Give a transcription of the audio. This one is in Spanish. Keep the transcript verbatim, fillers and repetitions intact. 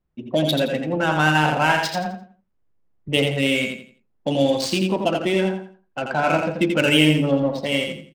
Y concha, le tengo una mala racha desde como cinco partidas. A cada rato estoy perdiendo, no sé.